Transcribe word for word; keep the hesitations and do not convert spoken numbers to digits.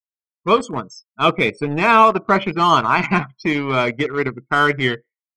Close ones. Okay, so now the pressure's on. I have to uh, get rid of a card here.